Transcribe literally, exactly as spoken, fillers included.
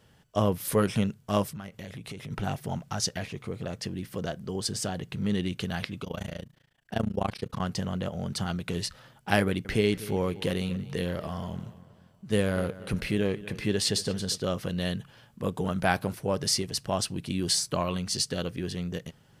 a version of my education platform as an extracurricular activity for that those inside the community can actually go ahead and watch the content on their own time, because I already paid for getting their um their computer computer systems and stuff, and then we're going back and forth to see if it's possible we can use Starlinks instead of using the